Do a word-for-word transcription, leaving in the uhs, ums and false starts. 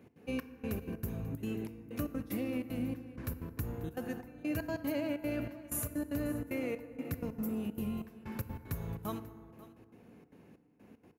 मिलके तुझे लगती रहे बस तेरी कमी। हम